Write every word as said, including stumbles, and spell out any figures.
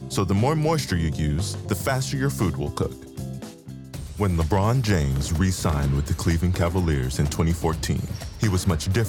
So the more moisture you use, the faster your food will cook. When LeBron James re-signed with the Cleveland Cavaliers in twenty fourteen, he was much different.